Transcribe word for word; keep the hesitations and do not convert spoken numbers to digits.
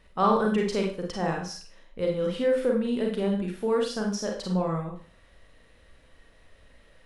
I'll undertake the task, and you'll hear from me again before sunset tomorrow.